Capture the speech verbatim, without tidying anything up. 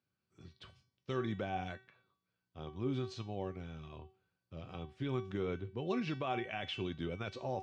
thirty back. I'm losing some more now. Uh, I'm feeling good. But what does your body actually do? And that's all